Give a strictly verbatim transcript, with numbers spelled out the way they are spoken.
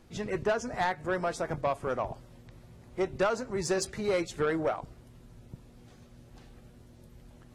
It doesn't act very much like a buffer at all. It doesn't resist pH very well.